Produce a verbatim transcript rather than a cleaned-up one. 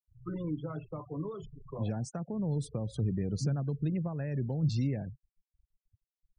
Plínio já está conosco, Cláudio? Já está conosco, Elcio Ribeiro. Senador Plínio Valério, bom dia.